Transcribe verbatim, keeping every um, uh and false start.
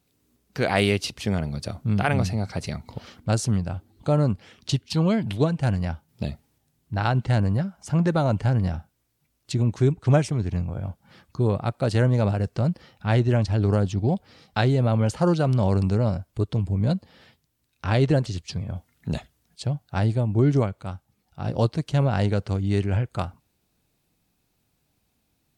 그 아이에 집중하는 거죠. 음, 다른 거 음. 생각하지 않고. 맞습니다. 그러니까는 집중을 누구한테 하느냐? 네. 나한테 하느냐? 상대방한테 하느냐? 지금 그, 그 말씀을 드리는 거예요. 그 아까 제레미가 말했던 아이들이랑 잘 놀아주고 아이의 마음을 사로잡는 어른들은 보통 보면 아이들한테 집중해요. 네. 그렇죠? 아이가 뭘 좋아할까? 아이, 어떻게 하면 아이가 더 이해를 할까?